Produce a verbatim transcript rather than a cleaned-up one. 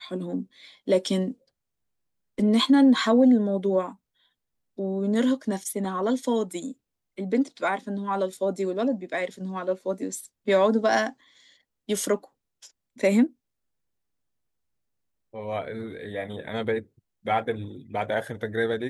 عنهم، لكن إن إحنا نحوّل الموضوع ونرهق نفسنا على الفاضي، البنت بتبقى عارفة إن هو على الفاضي والولد بيبقى عارف إن هو على الفاضي، بس بيقعدوا بقى يفركوا، فاهم؟ هو ال- يعني انا بقيت بعد ال... بعد اخر تجربه دي